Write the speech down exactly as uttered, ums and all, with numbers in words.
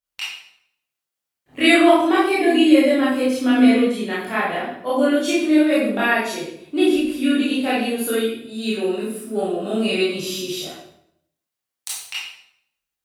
Riwruok makedo gi yedhe makech mamero ji Nakada ogolo chik ne weg bache ni kik yudgi ka giuso yiro mifuong'o mong'ere ni shisha.